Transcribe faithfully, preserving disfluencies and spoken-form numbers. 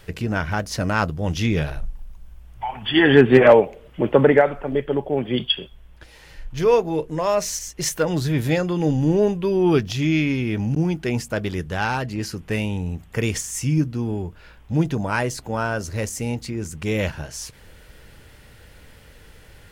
Aqui na Rádio Senado, bom dia. Bom dia, Gesiel. Muito obrigado também pelo convite. Diogo, nós estamos vivendo num mundo de muita instabilidade, isso tem crescido muito mais com as recentes guerras.